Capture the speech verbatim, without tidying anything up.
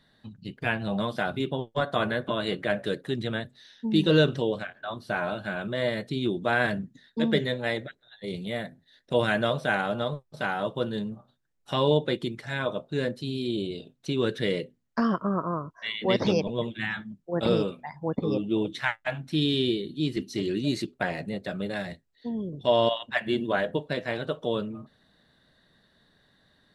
เหตุการณ์ของน้องสาวพี่เพราะว่าตอนนั้นพอเหตุการณ์เกิดขึ้นใช่ไหมพี่ก็เริ่มโทรหาน้องสาวหาแม่ที่อยู่บ้านไม่เป็นยังไงบ้างอะไรอย่างเงี้ยโทรหาน้องสาวน้องสาวคนหนึ่งเขาไปกินข้าวกับเพื่อนที่ที่เวิร์เทรดอ่าอ่าอ่าในหัวเทดในส่วนของโรงแรมหัวเออเทดแหละหัวเทอยู่ดอยู่ชั้นที่ยี่สิบสี่หรือยี่สิบแปดเนี่ยจำไม่ได้อืมพอแผ่นดินไหวพวกใครๆก็ตะโกน